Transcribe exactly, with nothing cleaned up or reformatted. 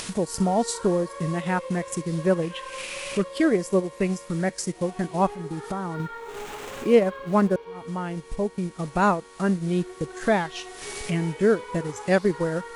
multiple small stores in the half-Mexican village, where curious little things from Mexico can often be found, if one does not mind poking about underneath the trash and dirt that is everywhere